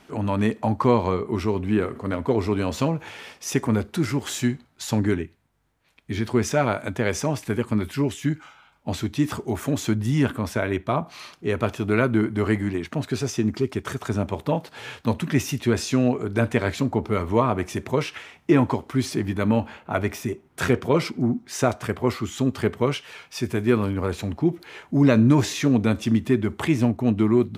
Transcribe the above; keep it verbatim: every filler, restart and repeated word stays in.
on en est encore aujourd'hui, qu'on est encore aujourd'hui ensemble, c'est qu'on a toujours su s'engueuler. Et j'ai trouvé ça intéressant, c'est-à-dire qu'on a toujours su, en sous-titre, au fond, se dire quand ça allait pas, et à partir de là, de, de réguler. Je pense que ça, c'est une clé qui est très, très importante dans toutes les situations d'interaction qu'on peut avoir avec ses proches, et encore plus, évidemment, avec ses très proches, ou ça très proche, ou son très proche, c'est-à-dire dans une relation de couple, où la notion d'intimité, de prise en compte de l'autre